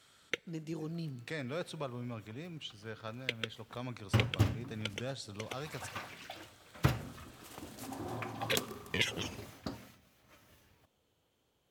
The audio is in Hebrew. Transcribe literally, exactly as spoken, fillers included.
נדירונים. כן, לא יצאו באלבומים הרגילים, שזה אחד מהם, יש לו כמה גרסות באנגלית, אני יודע שזה לא אריק עצמו.